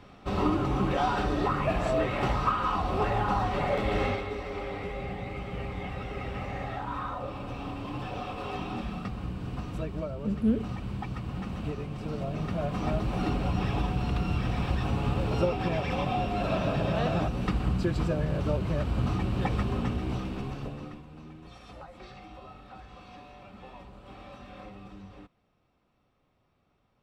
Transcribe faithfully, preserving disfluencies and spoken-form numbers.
It's like what I was mm-hmm. getting to the line pass now. Adult camp. Church is having an adult camp.